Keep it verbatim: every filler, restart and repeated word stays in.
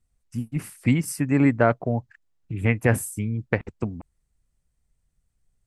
difícil de lidar com gente assim, perturbada.